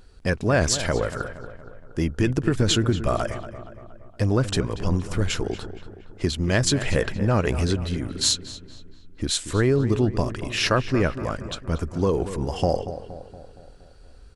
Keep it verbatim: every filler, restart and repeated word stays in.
At last, however, they bid the professor goodbye and left him upon the threshold, his massive head nodding his adieus, his frail little body sharply outlined by the glow from the hall.